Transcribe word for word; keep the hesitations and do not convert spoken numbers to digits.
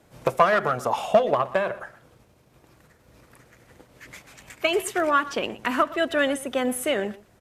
the fire burns a whole lot better. Thanks for watching. I hope you'll join us again soon.